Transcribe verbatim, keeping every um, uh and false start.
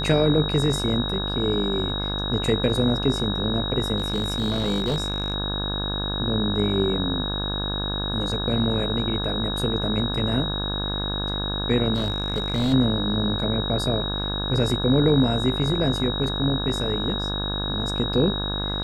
escuchado lo que se siente, que de hecho hay personas que sienten una presencia encima de ellas, donde mm, no se pueden mover ni gritar ni absolutamente nada, pero no, creo que no, no, nunca me ha pasado. Pues así como lo más difícil han sido pues como pesadillas, más que todo,